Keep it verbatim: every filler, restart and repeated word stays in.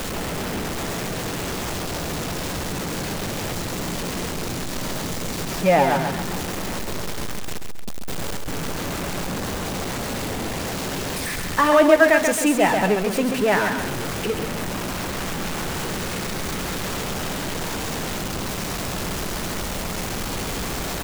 Yeah. Oh, I never got to see that, but I think, yeah.